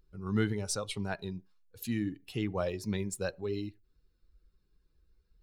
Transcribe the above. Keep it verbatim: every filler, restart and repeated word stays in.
And removing ourselves from that in a few key ways means that we